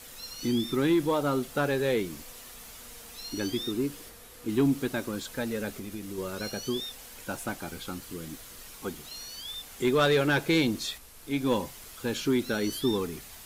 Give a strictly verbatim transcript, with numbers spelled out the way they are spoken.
Introibo ad altare dei. Gelditu dit, ilunpetako eskailerak iribildua harakatu, eta zakar esan zuen. Oio. Igo adionak intx, igo, jesuita izu hori.